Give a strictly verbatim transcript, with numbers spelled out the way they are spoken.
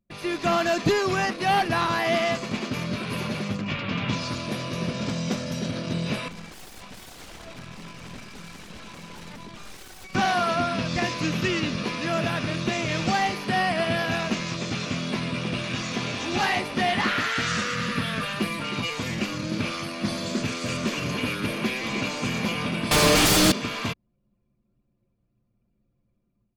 What you gonna do with your life? Oh, can't you see your life is being wasted? Wasted. Ah!